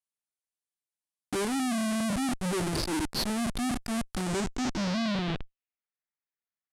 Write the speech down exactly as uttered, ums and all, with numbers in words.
Era miembro de la selección turca cadete y junior.